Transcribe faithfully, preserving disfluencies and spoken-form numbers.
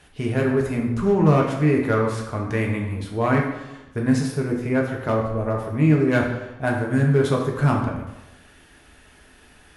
He had with him two large vehicles containing his wife, the necessary theatrical paraphernalia, and the members of the company.